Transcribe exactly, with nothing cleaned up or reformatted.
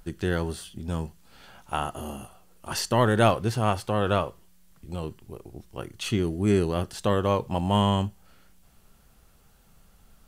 There, I was, you know, I uh, I started out. This is how I started out. You know, like Chill Will. I started out. My mom.